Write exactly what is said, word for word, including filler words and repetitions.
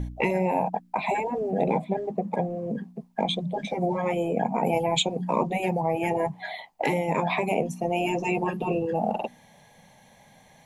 آه، أحيانا الأفلام بتبقى م- عشان تنشر وعي، يعني عشان قضية معينة، آه، أو حاجة إنسانية زي برضو